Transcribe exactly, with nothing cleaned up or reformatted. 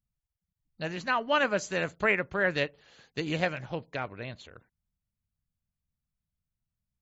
Now, there's not one of us that have prayed a prayer that, that you haven't hoped God would answer.